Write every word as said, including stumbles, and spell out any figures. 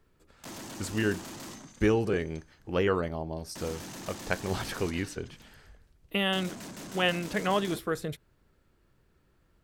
this weird building, layering almost of, of technological usage. And when technology was first introduced,